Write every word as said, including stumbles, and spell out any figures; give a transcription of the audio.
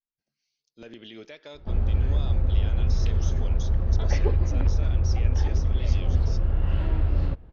La biblioteca continua ampliant els seus fons, especialitzant-se en ciències religioses.